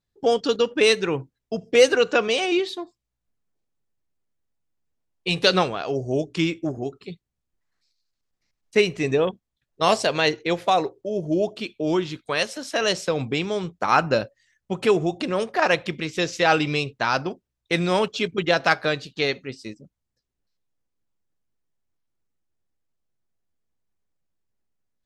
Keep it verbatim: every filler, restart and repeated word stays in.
Ponto do Pedro. O Pedro também é isso. Então, não, o Hulk, o Hulk. Você entendeu? Nossa, mas eu falo, o Hulk hoje, com essa seleção bem montada, porque o Hulk não é um cara que precisa ser alimentado, ele não é o tipo de atacante que é precisa.